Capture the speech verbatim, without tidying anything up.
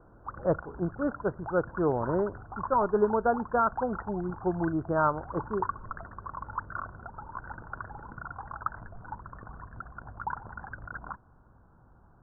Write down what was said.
Ecco, in questa situazione ci sono delle modalità con cui comunichiamo e che